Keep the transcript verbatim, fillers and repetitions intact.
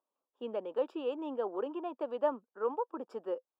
இந்த நிகழ்ச்சியை நீங்க ஒருங்கிணைத்த விதம் ரொம்ப பிடிச்சது.